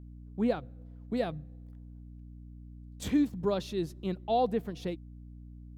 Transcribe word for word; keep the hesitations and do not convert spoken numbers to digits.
We have, we have toothbrushes in all different shapes.